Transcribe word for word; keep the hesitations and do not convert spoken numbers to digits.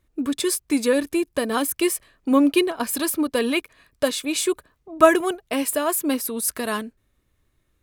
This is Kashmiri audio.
بہٕ چھس تجٲرتی تنازٕ کس ممکنہٕ اثرس متعلق تشویشک بڑوُن احساس محسوس کران۔